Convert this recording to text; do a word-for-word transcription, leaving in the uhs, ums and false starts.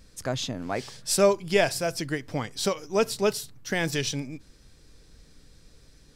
discussion. Like, so yes, that's a great point. So let's let's transition.